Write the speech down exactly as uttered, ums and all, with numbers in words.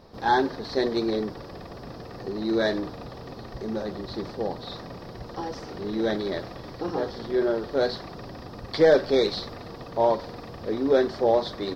and for sending in the U N emergency force, I see. The U N E F. Uh-huh. That's, you know, the first clear case of a U N force being